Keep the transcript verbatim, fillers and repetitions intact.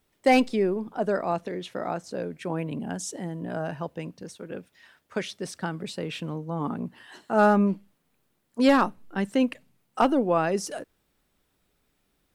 Thank you, other authors, for also joining us and uh, helping to sort of push this conversation along. Um, yeah, I think otherwise,